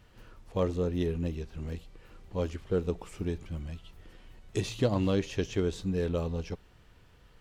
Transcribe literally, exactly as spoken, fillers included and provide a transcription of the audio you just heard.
farzları yerine getirmek, vaciplerde kusur etmemek, eski anlayış çerçevesinde ele alacak